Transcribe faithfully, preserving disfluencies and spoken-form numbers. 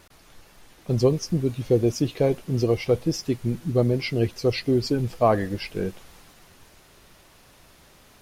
Ansonsten wird die Verlässlichkeit unserer Statistiken über Menschenrechtsverstöße in Frage gestellt.